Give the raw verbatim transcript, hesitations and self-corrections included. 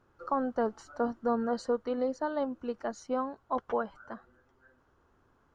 Contextos donde se utiliza la implicación opuesta.